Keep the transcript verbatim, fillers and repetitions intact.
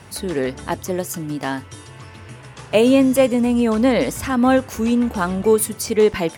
수를 앞질렀습니다. 에이엔제드은행이 오늘 삼월 구인 광고 수치를 발표